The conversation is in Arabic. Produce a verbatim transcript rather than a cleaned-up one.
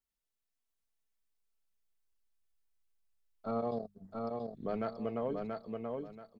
اه اه ما انا ما انا قلت ما انا ما انا قلت